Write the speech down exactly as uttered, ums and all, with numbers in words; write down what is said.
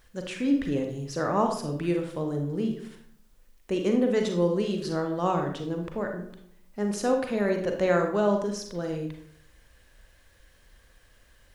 The tree peonies are also beautiful in leaf. The individual leaves are large and important, and so carried that they are well displayed.